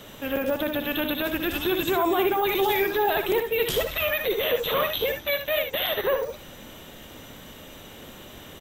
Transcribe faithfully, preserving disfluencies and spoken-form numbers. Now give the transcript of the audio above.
I'm like, I'm like, I'm like, I can't see it, I can't see anything. I can't see anything.